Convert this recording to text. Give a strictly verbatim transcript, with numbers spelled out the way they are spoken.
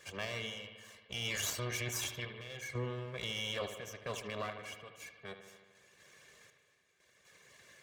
né? E, e Jesus existiu mesmo e ele fez aqueles milagres todos que